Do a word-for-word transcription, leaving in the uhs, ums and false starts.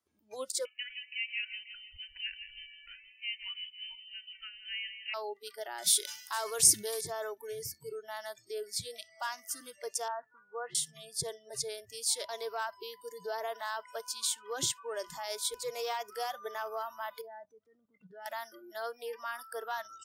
Boot చెప్పు OP कराशे। आ वर्ष બે હજાર ઓગણીસ ગુરુ નાનક દેવજીની પાંચસો ને પચાસ વર્ષની જન્મ જયંતિ છે અને વાપી ગુરુદ્વારાના પચીસ વર્ષ પૂર્ણ થાય છે, જેને યાદગાર બનાવવા માટે આ અદ્યતન ગુરુદ્વારાનું નવનિર્માણ કરવાનું